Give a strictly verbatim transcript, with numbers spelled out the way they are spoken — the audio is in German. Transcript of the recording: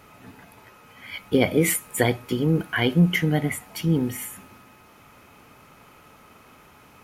Er ist seitdem Eigentümer des Teams.